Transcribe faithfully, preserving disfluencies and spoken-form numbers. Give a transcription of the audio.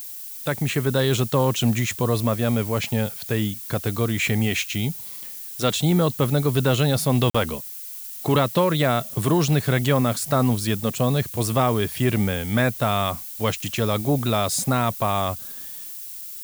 Tak mi się wydaje, że to, o czym dziś porozmawiamy, właśnie w tej kategorii się mieści. Zacznijmy od pewnego wydarzenia sądowego. Kuratoria w różnych regionach Stanów Zjednoczonych pozwały firmy Meta, właściciela Google'a, Snapa,